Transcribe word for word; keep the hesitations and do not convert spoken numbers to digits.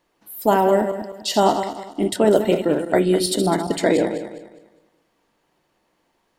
Flour, chalk, and toilet paper are used to mark the trail.